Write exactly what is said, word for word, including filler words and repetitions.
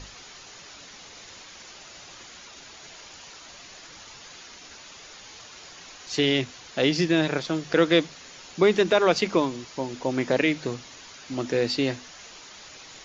Sí, ahí sí tienes razón. Creo que voy a intentarlo así con, con, con mi carrito, como te decía.